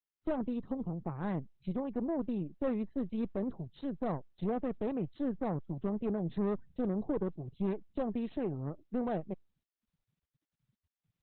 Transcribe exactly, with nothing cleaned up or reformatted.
降低通膨法案其中一个目的，对于刺激本土制造，只要在北美制造组装电动车就能获得补贴，降低税额。另外，